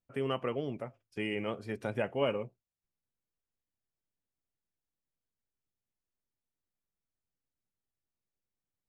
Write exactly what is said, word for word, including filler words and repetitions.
ti una pregunta, si no, si estás de acuerdo.